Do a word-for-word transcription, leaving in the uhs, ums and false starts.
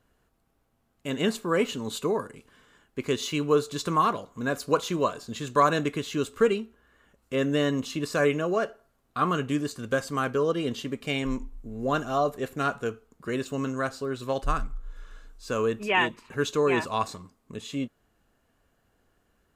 an inspirational story because she was just a model. I mean, that's what she was. And she was brought in because she was pretty. And then she decided, you know what? I'm going to do this to the best of my ability. And she became one of, if not the greatest women wrestlers of all time. So it, yes. it her story yes. is awesome. She